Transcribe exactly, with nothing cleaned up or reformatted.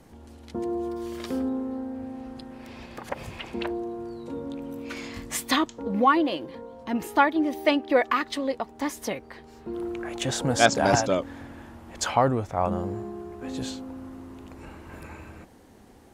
Stop whining. I'm starting to think you're actually autistic. I just miss That's Dad. Messed up. It's hard without him. I just...